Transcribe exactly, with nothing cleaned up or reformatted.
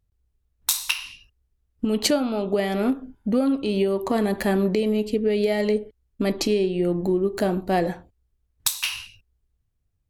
Mucomo gweno dwong i yo kona ka Mdini ki bene yali ma tye i yo gulu Kampala.